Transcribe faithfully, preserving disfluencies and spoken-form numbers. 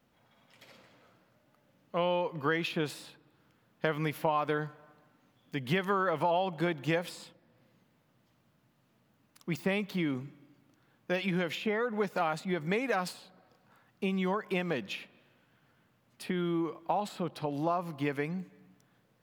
Oh, gracious Heavenly Father, the giver of all good gifts, we thank you that you have shared with us, you have made us in your image to also to love giving